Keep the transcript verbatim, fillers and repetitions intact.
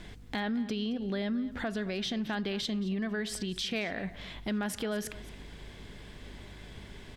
M D Limb Preservation Foundation University Chair in Musculoskeletal